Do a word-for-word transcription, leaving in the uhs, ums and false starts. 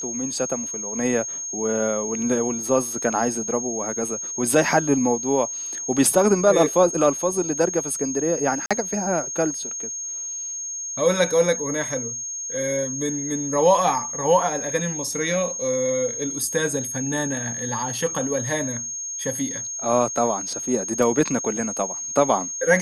ومين شتمه في الاغنيه والزاز كان عايز يضربه وهكذا، وازاي حل الموضوع، وبيستخدم بقى الالفاظ الالفاظ اللي دارجه في اسكندريه، يعني حاجه فيها كالتشر كده. هقول لك اقول لك اغنيه حلوه من من روائع روائع الاغاني المصريه، الاستاذه الفنانه العاشقه الولهانه شفيقه. اه طبعا شفيقه دي دوبتنا كلنا، طبعا طبعا.